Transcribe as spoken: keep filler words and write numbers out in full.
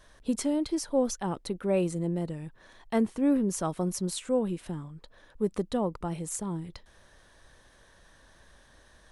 He turned his horse out to graze in a meadow, and threw himself on some straw he found, with the dog by his side.